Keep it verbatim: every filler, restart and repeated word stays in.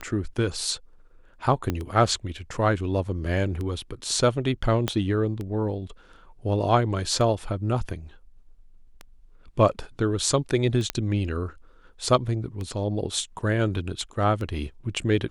truth this: how can you ask me to try to love a man who has but seventy pounds a year in the world, while I myself have nothing? But there was something in his demeanour, something that was almost grand in its gravity, which made it